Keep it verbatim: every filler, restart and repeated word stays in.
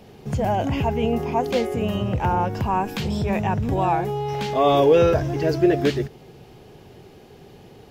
Uh, having processing uh, class here at Pu'er? Uh, well, it has been a good experience.